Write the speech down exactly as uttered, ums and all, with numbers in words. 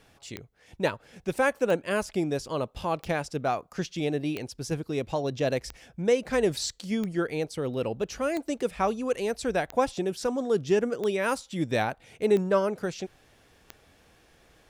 you. Now, the fact that I'm asking this on a podcast about Christianity and specifically apologetics may kind of skew your answer a little, but try and think of how you would answer that question if someone legitimately asked you that in a non-Christian